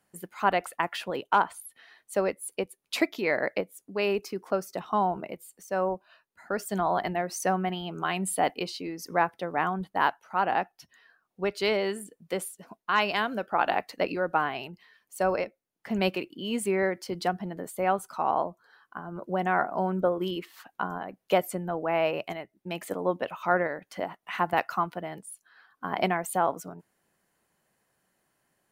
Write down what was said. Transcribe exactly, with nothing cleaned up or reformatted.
the product's actually us. So it's it's trickier. It's way too close to home. It's so personal, and there's so many mindset issues wrapped around that product, which is this, I am the product that you're buying. So it can make it easier to jump into the sales call um, when our own belief uh, gets in the way, and it makes it a little bit harder to have that confidence uh, in ourselves when